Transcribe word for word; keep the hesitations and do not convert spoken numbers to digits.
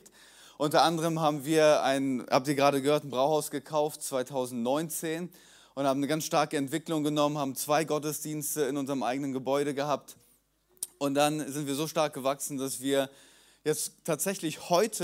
Unter anderem haben wir ein, habt ihr gerade gehört, ein Brauhaus gekauft zweitausendneunzehn und haben eine ganz starke Entwicklung genommen, haben zwei Gottesdienste in unserem eigenen Gebäude gehabt. Und dann sind wir so stark gewachsen, dass wir jetzt tatsächlich heute